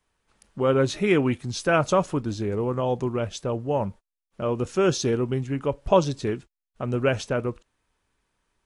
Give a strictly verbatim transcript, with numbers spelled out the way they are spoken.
Whereas here we can start off with a zero and all the rest are one. Now the first zero means we've got positive and the rest add up.